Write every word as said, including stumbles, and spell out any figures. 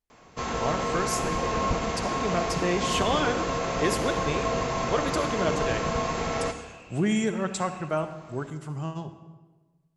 Our first thing we're going to be talking about today, Sean is with me. What are we talking about today? We are talking about working from home.